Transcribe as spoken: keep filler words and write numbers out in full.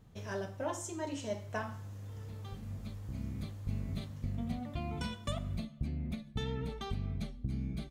Alla prossima ricetta!